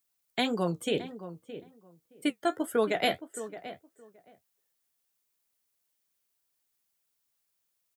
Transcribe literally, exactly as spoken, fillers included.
En gång till. En gång till. Titta på fråga ett.